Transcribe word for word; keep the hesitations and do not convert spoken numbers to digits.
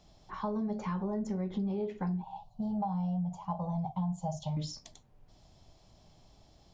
Holometabolans originated from hemimetabolan ancestors.